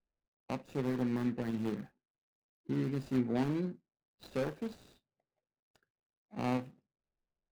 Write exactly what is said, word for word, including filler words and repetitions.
obturator membrane here. Here you can see one surface of